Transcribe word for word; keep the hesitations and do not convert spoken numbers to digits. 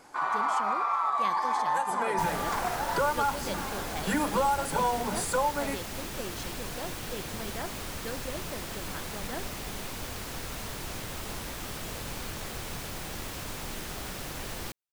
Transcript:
Chính số và cơ sở dữ liệu đất được quy định cụ thể việc tính tiền sử dụng đất, tiền thuê đất đối với từng trường hợp giao đất.